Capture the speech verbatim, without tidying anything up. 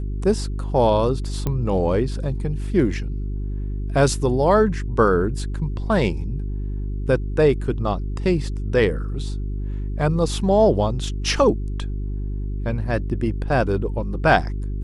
This caused some noise and confusion, as the large birds complained that they could not taste theirs, and the small ones choked and had to be patted on the back.